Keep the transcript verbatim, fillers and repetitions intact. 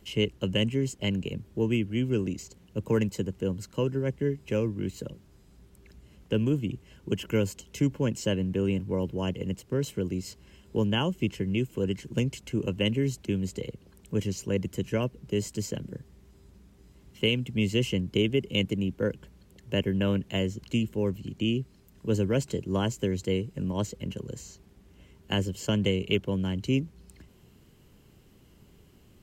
shit Avengers Endgame will be re-released, according to the film's co-director Joe Russo. The movie, which grossed two point seven billion dollars worldwide in its first release, will now feature new footage linked to Avengers Doomsday, which is slated to drop this December. Famed musician David Anthony Burke, better known as D four V D, was arrested last Thursday in Los Angeles. As of Sunday, April nineteenth,